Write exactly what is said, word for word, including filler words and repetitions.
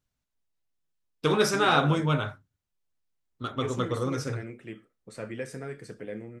Tengo una Sí, escena la muy verdad, buena. Me, me, yo me solo he acordé visto de una una escena en escena. un clip. O sea, vi la escena de que se pelea en un